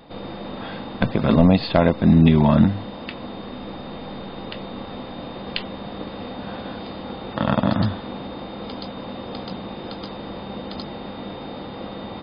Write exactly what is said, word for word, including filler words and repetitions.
Okay, but let me start up a new one. Uh,